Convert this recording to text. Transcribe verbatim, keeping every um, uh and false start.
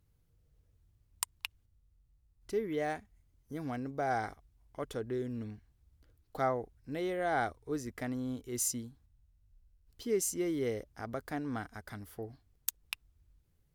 Tewia nye hɔn ba a ɔtɔ do enum. Kwaw ne yer a odzi kan nye Esi. Piesie yɛ abakan ma Akanfo.